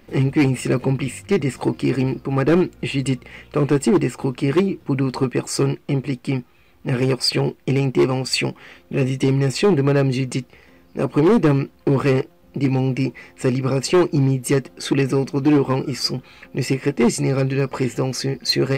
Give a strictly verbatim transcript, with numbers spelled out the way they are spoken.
inclut ainsi la complicité d'escroquerie pour Madame Judith, tentative d'escroquerie pour d'autres personnes impliquées, la réaction et l'intervention de la détermination de Madame Judith. La première dame aurait demandé sa libération immédiate sous les ordres de Laurent Husson. Le secrétaire général de la présidence serait